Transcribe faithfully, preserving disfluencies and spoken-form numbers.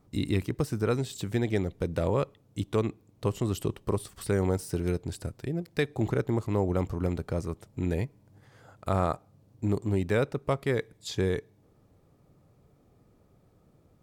И, и екипа се дразнеше, че винаги е на педала и то точно защото просто в последния момент се сервират нещата. И те конкретно имаха много голям проблем да казват не. А, но, но идеята пак е, че